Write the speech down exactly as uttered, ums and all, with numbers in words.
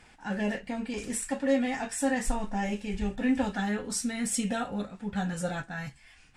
अगर, क्योंकि इस कपड़े में अक्सर ऐसा होता है कि जो प्रिंट होता है उसमें सीधा और अपूठा नज़र आता है,